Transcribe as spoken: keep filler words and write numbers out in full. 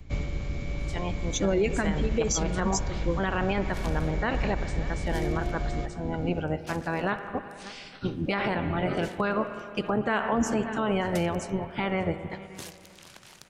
Todavía Cantibia aprovechamos una herramienta fundamental que es la presentación, en el marco de la presentación de un libro de Franca Velasco, Viaje a las Mares del Fuego, que cuenta once historias de once mujeres de distintas